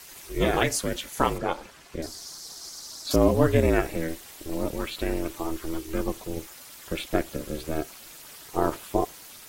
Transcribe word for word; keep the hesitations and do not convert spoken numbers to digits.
Yeah, light switch from God. Yeah. So what we're getting at here, and what we're standing upon from a biblical perspective, is that our fa-